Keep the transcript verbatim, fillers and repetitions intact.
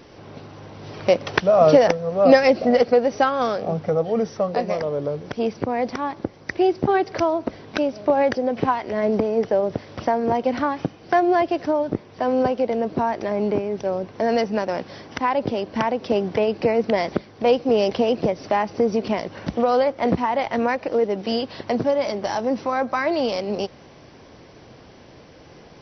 لا كذا. No, it's it's for the song. اه كذا قولي السونج كمان اعملها. Peace poured hot, peace poured cold, peace poured in a pot nine days old. Some like it hot, some like it cold, some like it in the pot nine days old. And then there's another one. Pat a cake, pat a cake, baker's man. Bake me a cake as fast as you can. Roll it and pat it and mark it with a B and put it in the oven for a Barney and me.